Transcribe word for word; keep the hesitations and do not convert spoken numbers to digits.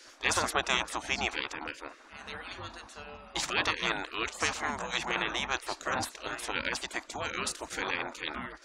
Essensmittel Zucchini weitermachen. Ich wollte ihnen Ort pfeffern, wo ich meine Liebe zur Kunst und zur Architektur Ausdruck verleihen kann.